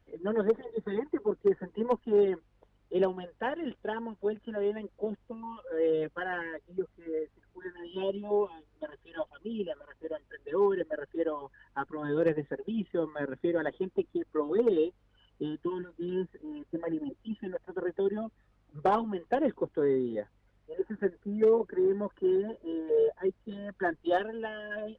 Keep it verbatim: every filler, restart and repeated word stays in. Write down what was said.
no nos deja indiferente porque sentimos que el aumentar el tramo Puelchi La Arena en costo eh, para aquellos que circulan a diario, me refiero a familias, me refiero a emprendedores, me refiero a proveedores de servicios, me refiero a la gente que provee eh, todo lo que es eh, tema alimenticio en nuestro territorio, va a aumentar el costo de vida. En ese sentido, creemos que eh, hay que plantear la,